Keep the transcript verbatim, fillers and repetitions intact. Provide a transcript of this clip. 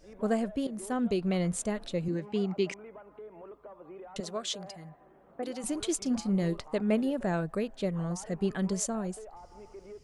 Well, there have been some big men in stature who have been big as Washington. But it is interesting to note that many of our great generals have been undersized.